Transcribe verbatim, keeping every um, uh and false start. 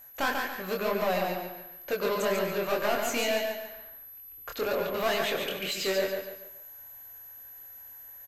Tak wyglądają tego rodzaju dywagacje, które odbywają się oczywiście